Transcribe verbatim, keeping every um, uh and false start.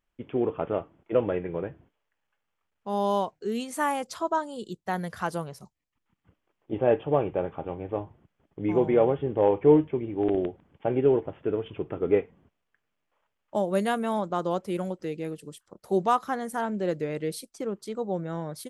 이쪽으로 가자. 이런 마인드인 거네. 어, 의사의 처방이 있다는 가정에서. 이사의 처방이 있다는 가정에서 위고비가 어, 훨씬 더 효율적이고 장기적으로 봤을 때도 훨씬 좋다, 그게. 어, 왜냐면 나 너한테 이런 것도 얘기해주고 싶어. 도박하는 사람들의 뇌를 씨티로 찍어보면